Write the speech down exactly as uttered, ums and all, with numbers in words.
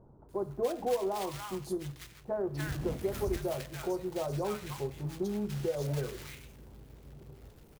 But don't go around speaking terribly, because guess what it does? It causes our young people to lose their will.